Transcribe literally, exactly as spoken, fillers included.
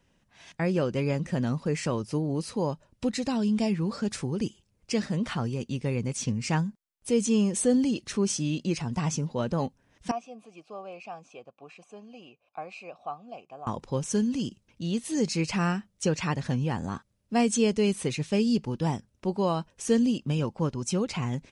而有的人可能会手足无措，不知道应该如何处理，这很考验一个人的情商。最近孙俪出席一场大型活动，发现自己座位上写的不是孙俪，而是黄磊的老婆孙俪，一字之差就差得很远了。外界对此事非议不断，不过孙俪没有过度纠缠，